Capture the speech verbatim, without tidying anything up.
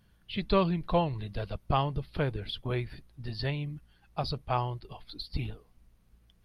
She told him calmly that a pound of feathers weighed the same as a pound of steel.